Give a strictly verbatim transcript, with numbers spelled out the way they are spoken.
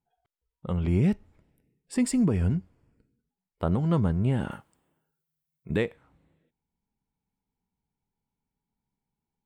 Ang liit? Singsing ba yun? Tanong naman niya. Hindi.